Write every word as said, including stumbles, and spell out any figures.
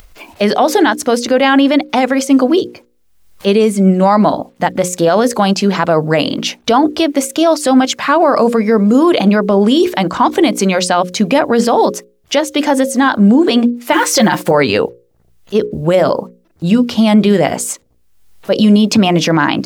is also not supposed to go down even every single week. It is normal that the scale is going to have a range. Don't give the scale so much power over your mood and your belief and confidence in yourself to get results just because it's not moving fast enough for you. It will. You can do this. But you need to manage your mind.